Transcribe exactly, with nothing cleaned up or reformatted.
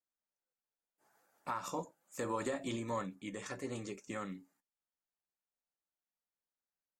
Ajo, cebolla y limón y déjate la inyección.